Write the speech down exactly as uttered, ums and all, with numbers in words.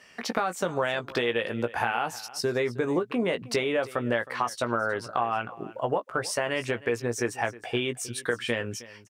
talked about some ramp data in the past. So they've been looking at data from their customers on what percentage of businesses have paid subscriptions